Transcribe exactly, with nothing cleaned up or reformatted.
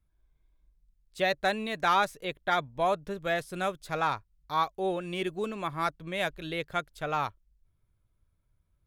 चैतन्य दास एकटा बौद्ध वैष्णव छलाह आ ओ निर्गुण महात्म्यक लेखक छलाह।